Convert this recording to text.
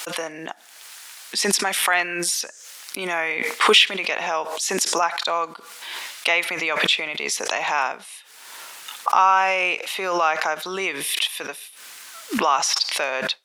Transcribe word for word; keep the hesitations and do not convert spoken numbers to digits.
than since my friends, you know, pushed me to get help, since Black Dog gave me the opportunities that they have, I feel like I've lived for the last third